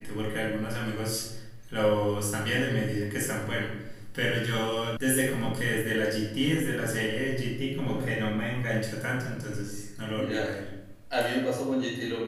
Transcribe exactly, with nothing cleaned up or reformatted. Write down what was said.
porque algunos amigos lo están viendo y me dicen que están buenos, pero yo desde como que desde la G T, desde la serie de G T, como que no me enganchó tanto, entonces no lo volví a ver. A mí me pasó con G T lo,